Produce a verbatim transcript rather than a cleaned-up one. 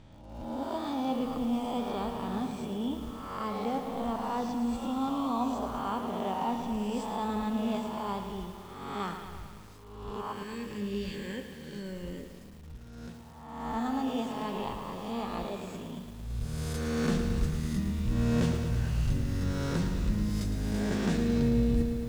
Dari sini saja kasih ada beberapa jenis sinonium serta beberapa jenis tanaman hias tadi. Nah, kita lihat eh, tanaman hias tadi apa aja yang ada di sini.